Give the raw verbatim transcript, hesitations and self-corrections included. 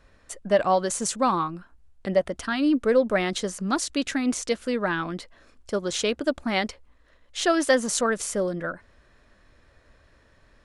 that all this is wrong, and that the tiny brittle branches must be trained stiffly round till the shape of the plant shows as a sort of cylinder.